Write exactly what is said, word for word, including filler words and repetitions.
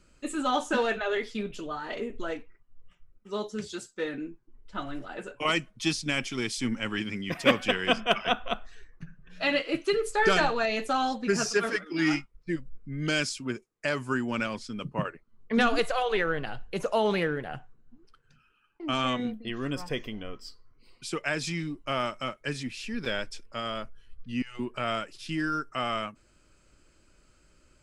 This is also another huge lie. Like, Zoltz has just been telling lies. Oh, I just naturally assume everything you tell Jerry is a lie. And it, it didn't start Done. that way. It's all because specifically of to mess with everyone else in the party. No, it's only Aruna. It's only Aruna. Um, Aruna's taking notes. So as you uh, uh, as you hear that, uh, you uh, hear uh,